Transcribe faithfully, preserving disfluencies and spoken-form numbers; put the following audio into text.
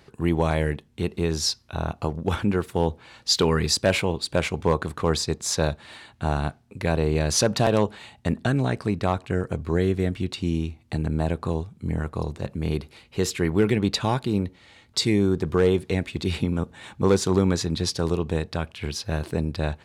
Rewired. It is uh, a wonderful story, special, special book. Of course, it's uh, uh, got a uh, subtitle, An Unlikely Doctor, a Brave Amputee, and the Medical Miracle That Made History. We're going to be talking to the brave amputee, Melissa Loomis, in just a little bit, Doctor Seth. And uh,